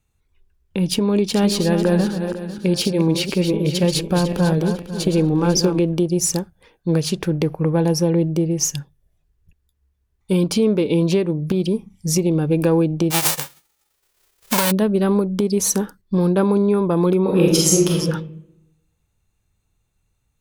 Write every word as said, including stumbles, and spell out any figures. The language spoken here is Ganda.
Ekimuli kya kiragala ekiri mu kikebe ekya kipaapaali kiri mu maaso g'eddirisa nga kitudde ku lubalaza lw'eddirisa. Entimbe enjeru bbiri ziri mabega w'eddirisa. Bwe ndabira mu ddirisa, munda mu nnyumba mulimu ekisikiza.